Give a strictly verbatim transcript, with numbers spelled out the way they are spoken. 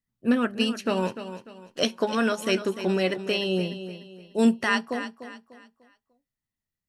Mejor dicho, es como, no sé, tú comerte un taco